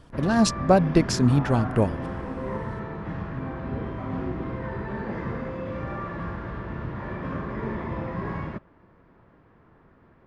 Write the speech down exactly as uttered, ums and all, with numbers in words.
At last, Bud Dixon, he dropped off.